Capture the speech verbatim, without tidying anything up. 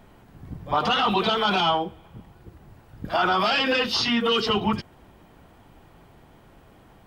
vatangambotanga nawo kana vaine chido chokuti